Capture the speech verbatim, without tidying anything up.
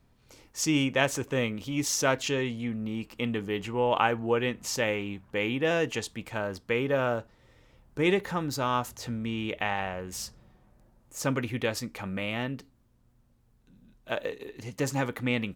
See, that's the thing. He's such a unique individual. I wouldn't say Beta, just because Beta Beta comes off to me as somebody who doesn't command, uh, it doesn't have a commanding